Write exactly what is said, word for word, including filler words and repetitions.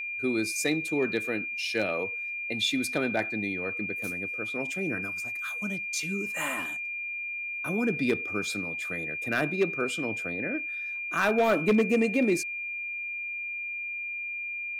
who was same tour, different show. And she was coming back to New York and becoming a personal trainer. And I was like, I want to do that. I want to be a personal trainer. Can I be a personal trainer? I want, gimme, gimme, gimme.